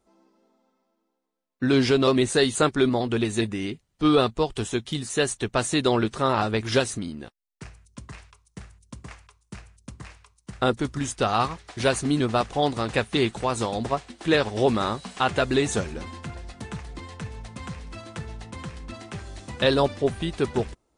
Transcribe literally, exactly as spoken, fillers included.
Le jeune homme essaye simplement de les aider, peu importe ce qu'il s'est passé dans le train avec Jasmine. Un peu plus tard, Jasmine va prendre un café et croise Ambre, Claire Romain, attablée seule. Elle en profite pour